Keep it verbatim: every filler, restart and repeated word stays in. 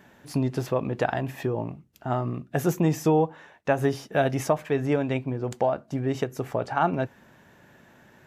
Funktioniert das überhaupt mit der Einführung? Ähm, es ist nicht so, dass ich äh, die Software sehe und denke mir so, boah, die will ich jetzt sofort haben.